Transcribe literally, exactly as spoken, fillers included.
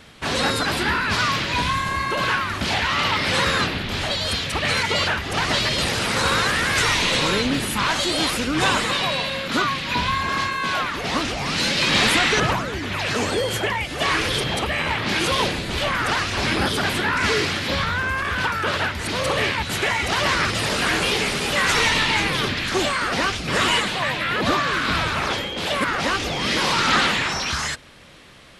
俺に指図するな。